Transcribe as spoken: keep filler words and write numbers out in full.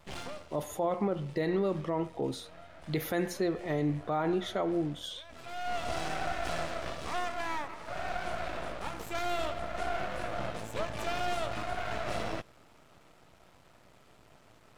a former Denver Broncos defensive end Barney Shavuos.